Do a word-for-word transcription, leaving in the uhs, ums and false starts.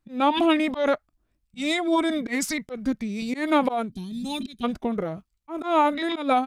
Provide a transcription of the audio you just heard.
ನಮ್ ಹಣಿ ಬರ ಈ ಊರಿನ ದೇಸಿ ಪದ್ಧತಿ ಏನವ ಅಂತ ನೋಡ್ಬೇಕು ಅಂದ್ಕೊಂಡ್ರ ಅದ ಆಗ್ಲಿಲ್ಲಲ್ಲ.